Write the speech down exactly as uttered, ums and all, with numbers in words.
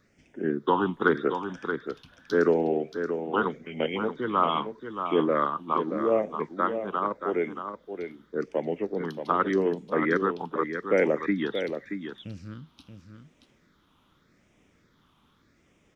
eh, dos empresas, dos empresas, pero, pero bueno, me imagino que la que la, que la, la duda está generada por el, por el, el famoso comentario ayer de contraguerra de las sillas, de las sillas. Uh-huh, uh-huh.